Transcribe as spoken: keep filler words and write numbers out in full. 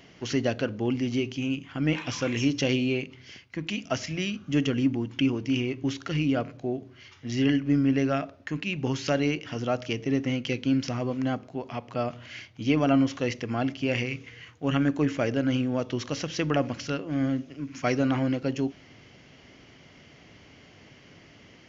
उसे जाकर बोल दीजिए कि हमें असल ही चाहिए, क्योंकि असली जो जड़ी बूटी होती है उसका ही आपको रिजल्ट भी मिलेगा। क्योंकि बहुत सारे हजरात कहते रहते हैं कि हकीम साहब हमने आपको आपका ये वाला नुस्खा इस्तेमाल किया है और हमें कोई फ़ायदा नहीं हुआ। तो उसका सबसे बड़ा मकसद फ़ायदा ना होने का जो